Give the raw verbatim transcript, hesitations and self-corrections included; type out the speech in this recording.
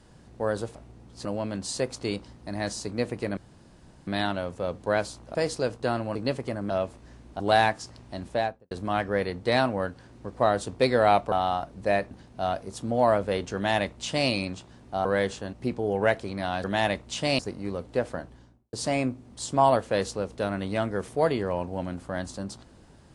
Whereas if it's a woman sixty and has significant amount of uh, breast facelift done, one significant amount of uh, lax and fat that is migrated downward requires a bigger operation. Uh, that uh, it's more of a dramatic change uh, operation. People will recognize dramatic change that you look different. The same smaller facelift done in a younger forty-year-old woman, for instance,